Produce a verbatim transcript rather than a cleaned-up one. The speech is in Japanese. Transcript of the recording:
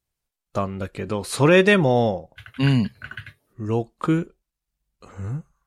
たんだけど、それでも、うん。ろく、ん